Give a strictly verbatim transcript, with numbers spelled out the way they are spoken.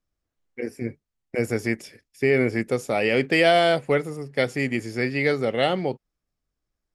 Sí, sí. Necesitas, sí, necesitas ahí. Ahorita ya fuerzas casi dieciséis gigas de RAM o